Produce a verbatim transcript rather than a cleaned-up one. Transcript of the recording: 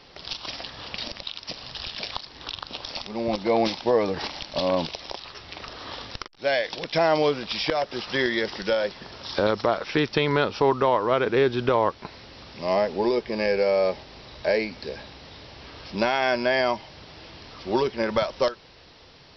We don't want to go any further. Um, Zach, what time was it you shot this deer yesterday? Uh, about fifteen minutes before dark, right at the edge of dark. Alright, we're looking at uh, eight, uh, nine now. So we're looking at about thirty.